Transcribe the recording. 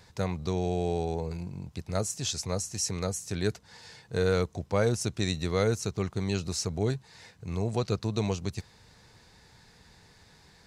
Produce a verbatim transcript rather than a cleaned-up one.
там до пятнадцати, шестнадцати, семнадцати лет э, купаются, переодеваются только между собой. Ну вот оттуда, может быть,